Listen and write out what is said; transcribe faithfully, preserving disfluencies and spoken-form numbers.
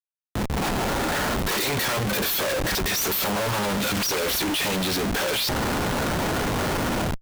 The income effect is the phenomenon observed through changes in purchasing.